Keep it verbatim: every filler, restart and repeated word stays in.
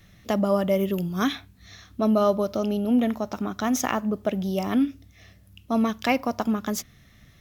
kita bawa dari rumah, membawa botol minum dan kotak makan saat bepergian, memakai kotak makan